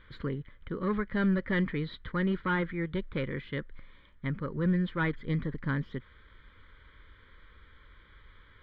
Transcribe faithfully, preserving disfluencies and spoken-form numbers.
to overcome the country's twenty-five year dictatorship and put women's rights into the Constitution.